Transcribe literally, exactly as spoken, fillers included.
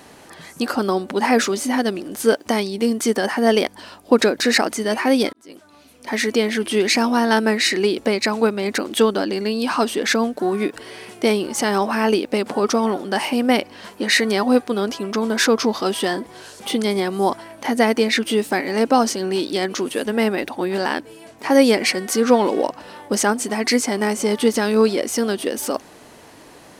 你可能不太熟悉他的名字，但一定记得他的脸，或者至少记得他的眼睛。他是电视剧《山花烂漫时》里被张桂梅拯救的零零一号学生谷雨，电影《向阳花》里被迫装聋的黑妹，也是年会不能停中的社畜何璇。去年年末，他在电视剧《反人类暴行》里演主角的妹妹童玉兰，他的眼神击中了我，我想起他之前那些倔强又野性的角色。